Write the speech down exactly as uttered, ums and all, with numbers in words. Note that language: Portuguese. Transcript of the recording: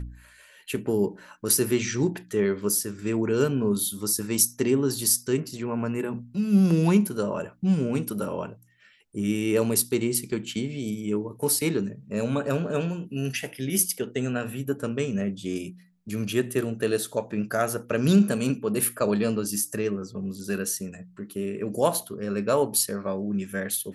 Tipo, você vê Júpiter, você vê Uranus, você vê estrelas distantes de uma maneira muito da hora, muito da hora. E é uma experiência que eu tive e eu aconselho, né? É uma, é um, é um, um checklist que eu tenho na vida também, né? De, de um dia ter um telescópio em casa, para mim também poder ficar olhando as estrelas, vamos dizer assim, né? Porque eu gosto, é legal observar o universo